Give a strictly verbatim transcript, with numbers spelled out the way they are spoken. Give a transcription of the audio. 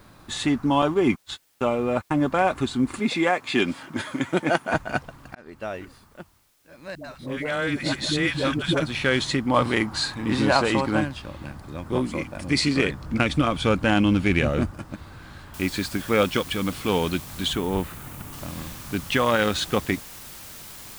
Sid My Rigs. So uh, hang about for some fishy action. Happy days. There we go, this is Sid. I'm just about to show Sid My Rigs. And he's is it upside he's gonna... down shot then? Well, down this is it. No, it's not upside down on the video. It's just the way I dropped it on the floor, the, the sort of oh. the gyroscopic